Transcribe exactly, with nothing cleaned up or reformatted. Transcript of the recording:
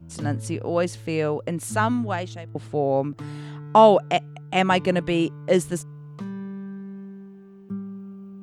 You always feel in some way, shape or form, oh, a- am I going to be, is this